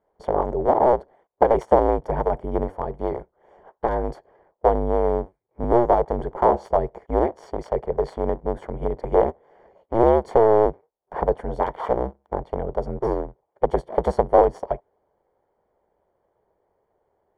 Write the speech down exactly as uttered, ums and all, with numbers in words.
around the world, but they still need to have like a unified view. And when you move items across like units, you say, okay, this unit moves from here to here, you need to have a transaction that, you know, it doesn't, it just, it just avoids like